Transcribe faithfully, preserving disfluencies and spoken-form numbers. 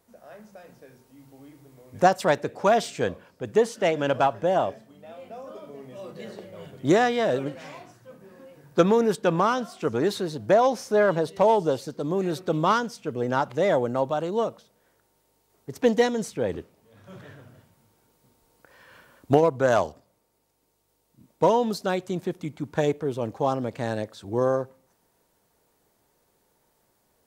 Einstein says, do you believe the moon is... That's right, the question. But this statement about Bell... We now know the moon is oh, this is Yeah, yeah. The moon is demonstrably. This is, Bell's theorem has told us that the moon is demonstrably not there when nobody looks. It's been demonstrated. More Bell. Bohm's nineteen fifty-two papers on quantum mechanics were